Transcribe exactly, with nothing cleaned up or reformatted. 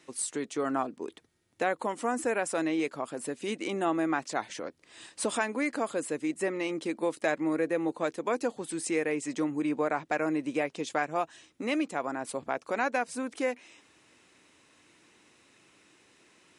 استریت جورنال بود. در کنفرانس رسانه‌ای کاخ سفید این نامه مطرح شد. سخنگوی کاخ سفید ضمن اینکه گفت در مورد مکاتبات خصوصی رئیس جمهوری با رهبران دیگر کشورها نمیتواند صحبت کند، افزود که